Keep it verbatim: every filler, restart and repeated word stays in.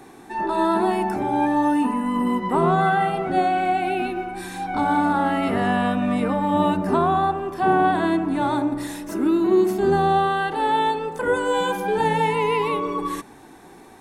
I call you by name, I am your companion, through flood and through flame.